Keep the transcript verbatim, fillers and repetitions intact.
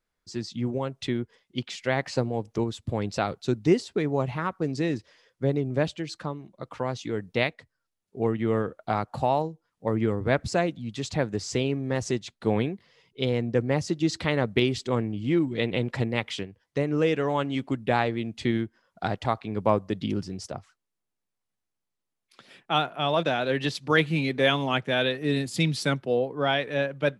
is you want to extract some of those points out. So this way, what happens is when investors come across your deck or your uh, call or your website, you just have the same message going, and the message is kind of based on you and, and connection. Then later on, you could dive into uh, talking about the deals and stuff. Uh, I love that. They're just breaking it down like that. It, it seems simple, right? Uh, but